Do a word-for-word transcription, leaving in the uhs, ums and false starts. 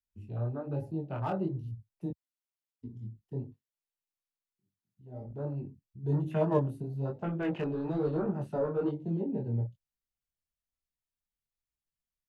في عنده في عادي جدا gittin. Ya ben beni çağırmamışsınız zaten. Ben kendiliğine geliyorum. Hesaba beni eklemeyin ne demek?